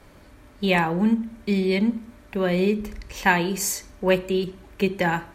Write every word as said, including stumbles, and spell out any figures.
Iawn, un, dweud, llais, wedi, gyda.